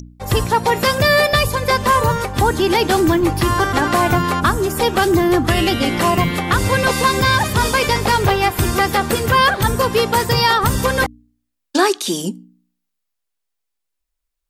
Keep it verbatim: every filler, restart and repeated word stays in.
सिख्लाफोरजोंनो नायसनजाथारा बदिलाय दंमोन थिखुला बारा आंनि सेरबांनो बोलो गैथारा आंखौ नुफ्लांना सानबायदों जाम्बाया सिख्ला जाफिनबा हामगौ बिबाजैया आंखौ Likey